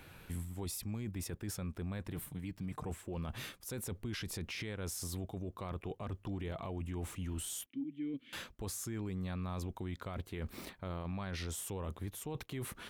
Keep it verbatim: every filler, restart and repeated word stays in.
восьми-десяти сантиметрів від мікрофона. Все це пишеться через звукову карту Arturia AudioFuse Studio. Посилення на звуковій карті майже сорок відсотків.